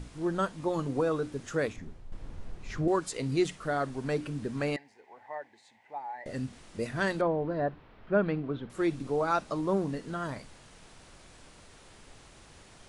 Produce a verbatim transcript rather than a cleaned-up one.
were not going well at the Treasury. Schwartz and his crowd were making demands that were hard to supply, and behind all that, Fleming was afraid to go out alone at night.